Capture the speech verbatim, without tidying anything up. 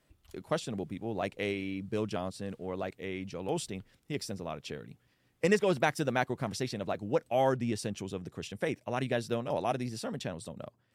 questionable people like a Bill Johnson or like a Joel Osteen, he extends a lot of charity. And this goes back to the macro conversation of like, what are the essentials of the Christian faith? A lot of you guys don't know. A lot of these discernment channels don't know.